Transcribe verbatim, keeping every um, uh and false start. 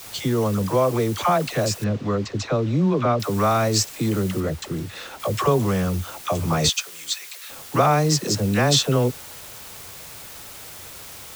here on the Broadway Podcast Network to tell you about the Rise Theater Directory, a program of Maestro Music. Rise is a national